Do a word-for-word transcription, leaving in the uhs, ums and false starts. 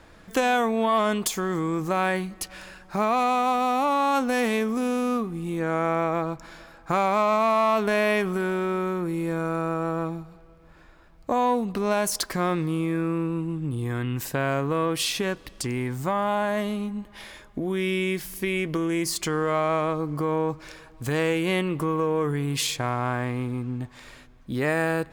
their one true light. Hallelujah, hallelujah. O blessed communion, fellowship divine, we feebly struggle, they in glory shine. Yet